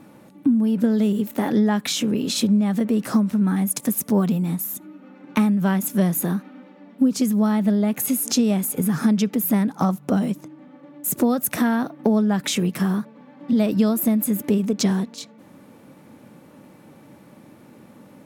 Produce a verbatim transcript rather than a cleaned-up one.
We believe that luxury should never be compromised for sportiness, and vice versa, which is why the Lexus G S is one hundred percent of both. Sports car or luxury car, let your senses be the judge.